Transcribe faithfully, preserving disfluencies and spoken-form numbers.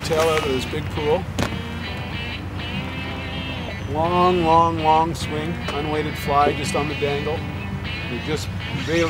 Tail out of this big pool. Long, long, long swing. Unweighted fly just on the dangle. You just barely